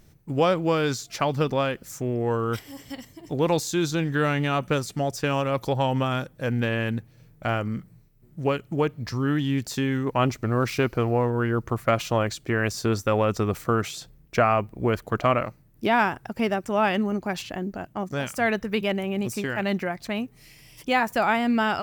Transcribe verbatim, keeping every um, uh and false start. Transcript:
what was childhood like for little Susan growing up in a small town, Oklahoma? And then um, what what drew you to entrepreneurship, and what were your professional experiences that led to the first job with Cortado? Yeah. Okay. That's a lot in one question, but I'll yeah. start at the beginning and you Let's can kind of direct me. Yeah. So I am uh,